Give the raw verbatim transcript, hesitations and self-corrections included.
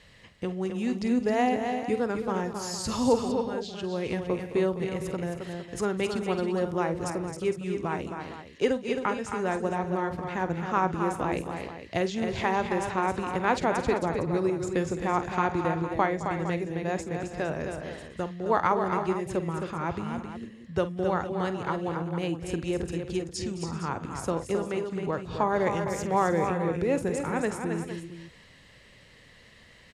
And when you do that, you're gonna find so much joy and fulfillment. It's gonna, it's gonna make you want to live life. It's gonna give you like, it'll get honestly like what I've learned from having a hobby is like, as you have this hobby, and I tried to pick like a really expensive hobby that requires me to make an investment, because the more I want to get into my hobby, the more money I want to make to be able to give to my hobby. So it'll make you work harder and smarter in your business, honestly.